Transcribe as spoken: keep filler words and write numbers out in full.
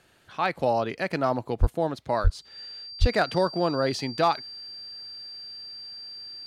high-quality, economical performance parts. Check out Torque One Racing dot com.